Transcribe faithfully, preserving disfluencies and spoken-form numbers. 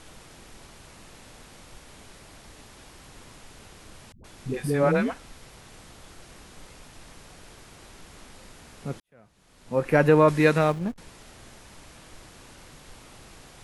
जैसे वाले में। अच्छा, और क्या जवाब दिया था आपने?